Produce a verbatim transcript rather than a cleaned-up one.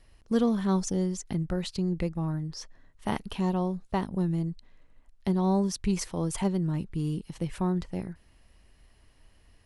Little houses and bursting big barns, fat cattle, fat women, and all as peaceful as heaven might be if they farmed there.